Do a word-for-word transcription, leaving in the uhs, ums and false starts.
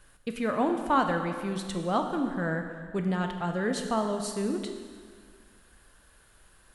If your own father refused to welcome her, would not others follow suit?